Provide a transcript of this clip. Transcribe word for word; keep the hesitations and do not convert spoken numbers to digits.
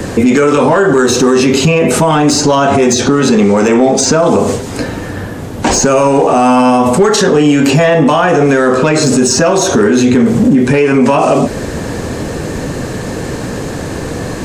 If you go to the hardware stores, you can't find slot head screws anymore. They won't sell them. So uh, fortunately, you can buy them. There are places that sell screws. You can you pay them.